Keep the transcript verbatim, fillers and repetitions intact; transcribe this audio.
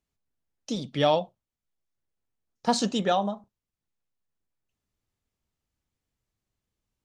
地标，它是地标吗？